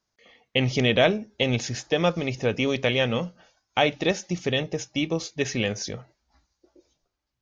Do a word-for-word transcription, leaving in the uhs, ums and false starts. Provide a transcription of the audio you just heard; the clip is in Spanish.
En general, en el sistema administrativo italiano, hay tres diferentes tipos de silencio.